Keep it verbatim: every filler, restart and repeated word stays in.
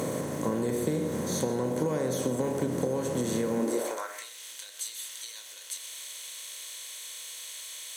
En effet, son emploi est souvent plus proche du gérondif.